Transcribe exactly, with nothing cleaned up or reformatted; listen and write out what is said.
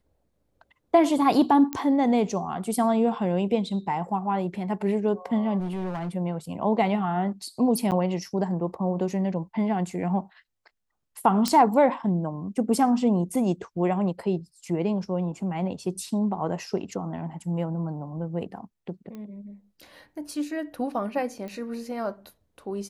但是它一般喷的那种啊，就相当于很容易变成白花花的一片，它不是说喷上去就是完全没有形状。我感觉好像目前为止出的很多喷雾都是那种喷上去，然后防晒味儿很浓，就不像是你自己涂，然后你可以决定说你去买哪些轻薄的水状的，然后它就没有那么浓的味道，对不对？嗯，那其实涂防晒前是不是先要涂一